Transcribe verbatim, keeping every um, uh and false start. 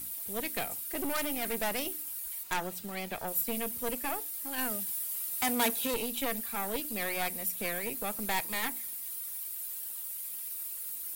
Politico. Good morning, everybody. Alice Miranda Olstein of Politico. Hello. And my K H N colleague, Mary Agnes Carey. Welcome back, Mac.